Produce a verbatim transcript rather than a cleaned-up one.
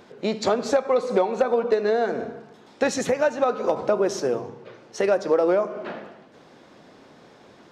이 전치사 플러스 명사가 올 때는 뜻이 세 가지밖에 없다고 했어요. 세 가지 뭐라고요?